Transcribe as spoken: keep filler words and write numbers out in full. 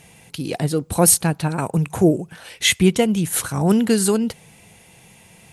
also Prostata und Co. Spielt denn die Frauengesundheit